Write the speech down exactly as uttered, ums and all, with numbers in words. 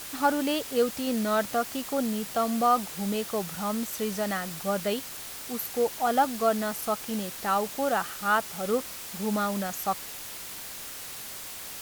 उनीहरूले एउटी नर्तकीको नितम्ब घुमेको भ्रम सृजना गर्दै उसको अलग गर्न सकिने टाउको र हातहरू घुमाउन सक्छन्।